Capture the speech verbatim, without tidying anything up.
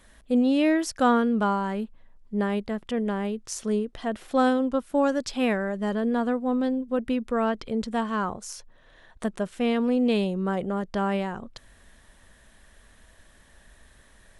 In years gone by, night after night sleep had flown before the terror that another woman would be brought into the house, that the family name might not die out.